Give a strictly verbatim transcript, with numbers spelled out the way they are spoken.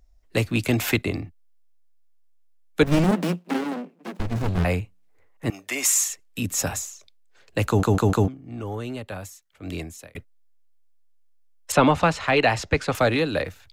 like we can fit in. But we know deep down that is a lie, and this eats us, like a go go go gnawing at us from the inside. Some of us hide aspects of our real life,